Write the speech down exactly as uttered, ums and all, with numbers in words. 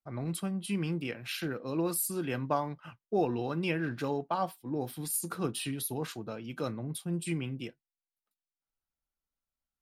农村居民点是俄罗斯联邦沃罗涅日州巴甫洛夫斯克区所属的一个农村居民点。